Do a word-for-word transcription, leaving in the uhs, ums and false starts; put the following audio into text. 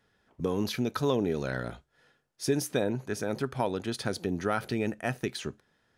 bones from the colonial era. Since then, this anthropologist has been drafting an ethics report